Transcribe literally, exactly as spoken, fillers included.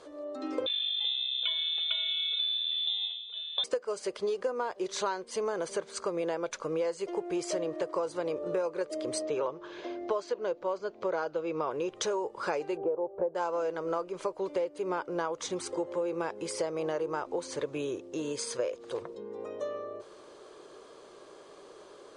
Istakao se knjigama i člancima na srpskom i nemačkom jeziku pisanim takozvanim beogradskim stilom. Posebno je poznat po radovima o Ničeu, Hajdegeru, predavao je na mnogim fakultetima, naučnim skupovima i seminarima u Srbiji i svetu.